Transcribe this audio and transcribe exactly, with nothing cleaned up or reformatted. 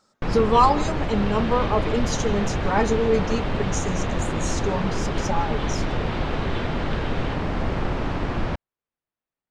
The volume and number of instruments gradually decreases as the storm subsides.